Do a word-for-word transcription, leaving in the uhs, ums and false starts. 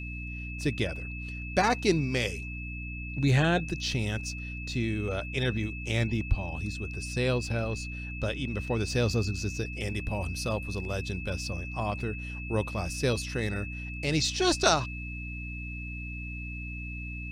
together. Back in May, we had the chance to uh, interview Andy Paul. He's with the Sales House, but even before the Sales House existed, Andy Paul himself was a legend, best-selling author, world-class sales trainer, and he's just a